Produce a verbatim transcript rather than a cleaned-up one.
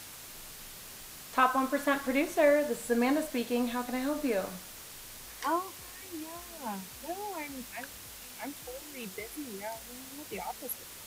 Top one percent producer, this is Amanda speaking. How can I help you? Oh, yeah. No, I'm, I'm, I'm totally busy. Yeah, I'm at the office.